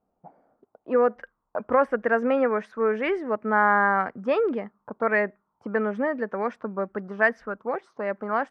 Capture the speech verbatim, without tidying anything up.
И вот просто ты размениваешь свою жизнь вот на деньги, которые тебе нужны для того, чтобы поддержать свое творчество. Я поняла,